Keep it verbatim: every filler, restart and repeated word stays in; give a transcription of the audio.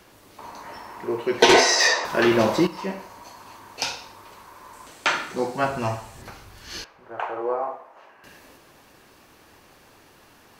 l'autre cuisse à l'identique. Donc maintenant, il va falloir